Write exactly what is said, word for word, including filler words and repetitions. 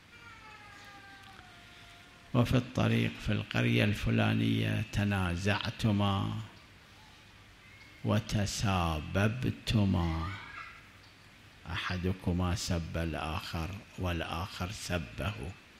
وفي الطريق في القرية الفلانية تنازعتما وتساببتما، أحدكما سب الآخر والآخر سبه،